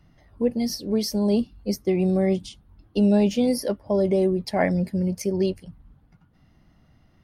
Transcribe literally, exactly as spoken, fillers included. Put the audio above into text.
Witnessed recently is the emerge, emergence of holiday retirement community living.